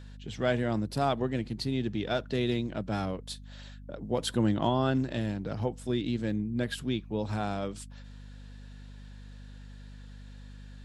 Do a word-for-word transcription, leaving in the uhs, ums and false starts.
just right here on the top. We're going to continue to be updating about uh, what's going on, and uh, hopefully even next week we'll have